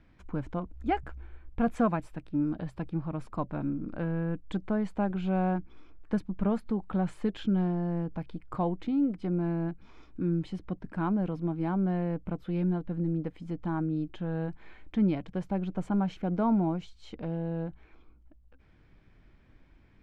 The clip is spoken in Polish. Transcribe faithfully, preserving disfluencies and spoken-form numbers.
wpływ. To jak pracować z takim, z takim horoskopem? Czy to jest tak, że to jest po prostu klasyczny taki coaching, gdzie my się spotykamy, rozmawiamy, pracujemy nad pewnymi deficytami, czy, czy nie? Czy to jest tak, że ta sama świadomość